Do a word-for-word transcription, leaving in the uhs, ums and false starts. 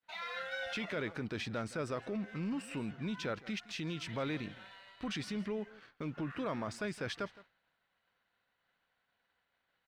Cei care cântă și dansează acum nu sunt nici artiști și nici balerini. Pur și simplu, în cultura Masai se așteaptă